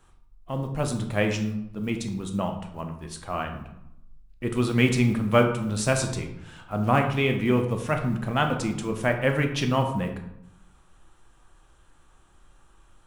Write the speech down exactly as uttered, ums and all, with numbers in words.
On the present occasion, the meeting was not one of this kind. It was a meeting convoked of necessity, unlikely in view of the threatened calamity to affect every chinovnik